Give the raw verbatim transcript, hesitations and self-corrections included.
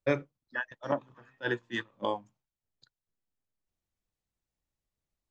يعني آراء بتختلف فيها اه.